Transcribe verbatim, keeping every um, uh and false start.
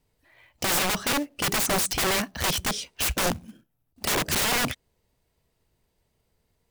Diese Woche geht es ums Thema richtig spenden. Der Ukraine